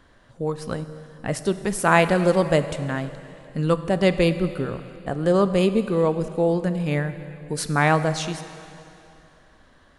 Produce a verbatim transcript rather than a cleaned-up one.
Hoarsely, I stood beside a little bed tonight and looked at a baby girl, a little baby girl with golden hair, who smiled as she